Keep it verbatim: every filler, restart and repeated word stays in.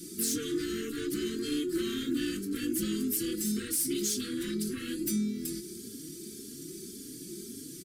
Przenawodony komet pędzący w kosmiczną otchłań.